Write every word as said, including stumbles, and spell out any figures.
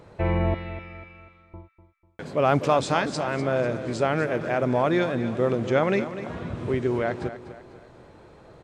Well, I'm Klaus Heinz. I'm a designer at Adam Audio in Berlin, Germany. We do active